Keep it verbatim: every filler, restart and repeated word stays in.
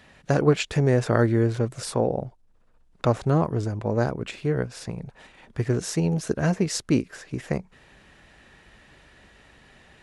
That which Timaeus argues of the soul doth not resemble that which here is seen, because it seems that as he speaks, he thinks.